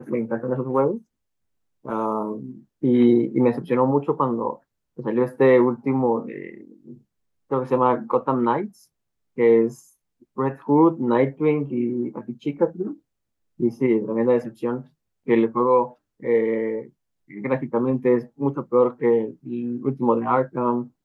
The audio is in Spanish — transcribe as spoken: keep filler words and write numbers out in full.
me encantan esos juegos. Uh, y, y me decepcionó mucho cuando salió este último, de, creo que se llama Gotham Knights, que es Red Hood, Nightwing y Batichica, ¿no? Y sí, tremenda decepción, que el juego eh, gráficamente es mucho peor que el último de Arkham,